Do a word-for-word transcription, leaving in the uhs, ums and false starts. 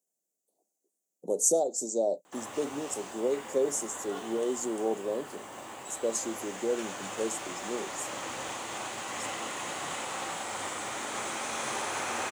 What sucks is that these big meets are great places to raise your world ranking, especially if you're good and you can place these meets.